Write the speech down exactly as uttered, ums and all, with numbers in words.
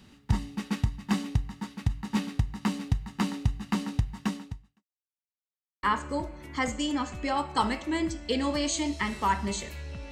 AFCO has been of pure commitment, innovation and partnership.